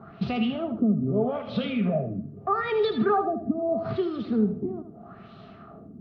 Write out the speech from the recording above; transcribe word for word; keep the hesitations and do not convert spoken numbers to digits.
Said you? Well, what's he then? I'm the brother called Susan.